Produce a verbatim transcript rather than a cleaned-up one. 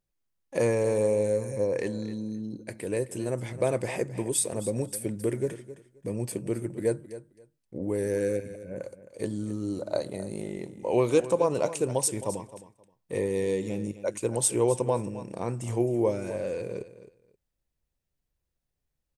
آه الاكلات اللي انا بحبها، انا بحب، بص انا بموت في البرجر، بموت في البرجر بجد. و ال... يعني وغير طبعا الاكل المصري طبعا. آه يعني الاكل المصري هو طبعا عندي هو